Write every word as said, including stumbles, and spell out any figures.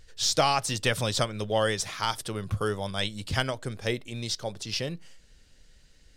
starts is definitely something the Warriors have to improve on. They You cannot compete in this competition